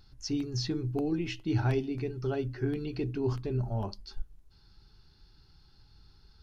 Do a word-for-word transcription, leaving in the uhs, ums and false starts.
ziehen symbolisch die heiligen drei Könige durch den Ort.